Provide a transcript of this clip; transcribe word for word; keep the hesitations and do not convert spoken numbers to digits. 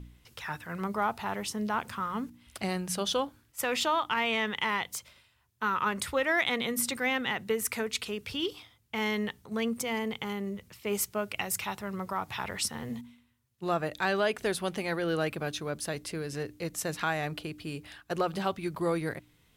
Catherine McGraw Patterson dot com. And social? Social, I am at uh, on Twitter and Instagram at BizCoachKP, and LinkedIn and Facebook as Catherine McGraw Patterson. Love it. I like, there's one thing I really like about your website too, is it, it says, hi, I'm K P. I'd love to help you grow your